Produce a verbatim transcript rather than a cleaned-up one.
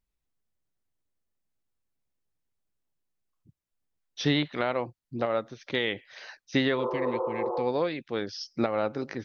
Sí, claro, la verdad es que sí llegó para mejorar todo y pues la verdad el que